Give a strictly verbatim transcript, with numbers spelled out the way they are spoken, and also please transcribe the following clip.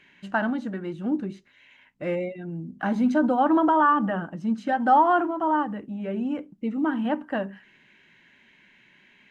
paramos de beber juntos, é, a gente adora uma balada, a gente adora uma balada. E aí teve uma época